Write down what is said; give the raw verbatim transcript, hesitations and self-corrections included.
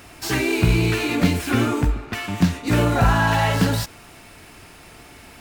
See me through your eyes.